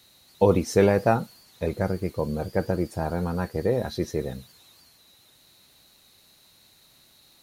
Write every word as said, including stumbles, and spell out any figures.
Hori zela eta, elkarrekiko merkataritza harremanak ere hasi ziren.